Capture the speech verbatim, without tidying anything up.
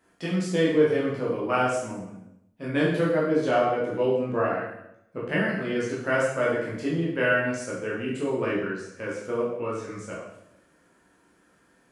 Tim stayed with him till the last moment, and then took up his job at the Golden Briar, apparently as depressed by the continued barrenness of their mutual labors as Philip was himself.